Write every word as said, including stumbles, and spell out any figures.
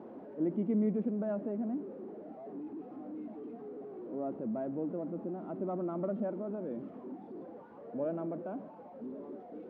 তাহলে কি কি মিউটেশন ভাই আছে এখানে? ও আচ্ছা ভাই বলতে পারতেছে না। আচ্ছা আপনার নাম্বারটা শেয়ার করা যাবে? বলেন নাম্বারটা।